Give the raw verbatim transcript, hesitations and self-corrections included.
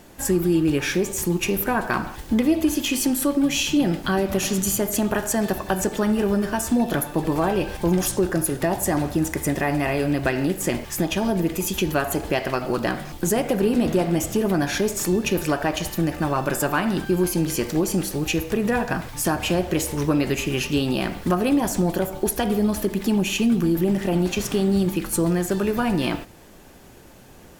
выявили шесть случаев рака. две тысячи семьсот мужчин, а это шестьдесят семь процентов от запланированных осмотров, побывали в мужской консультации Амукинской центральной районной больницы с начала две тысячи двадцать пятого года. За это время диагностировано шесть случаев злокачественных новообразований и восемьдесят восемь случаев предрака, сообщает пресс-служба медучреждения. Во время осмотров у ста девяноста пяти мужчин выявлены хронические неинфекционные заболевания.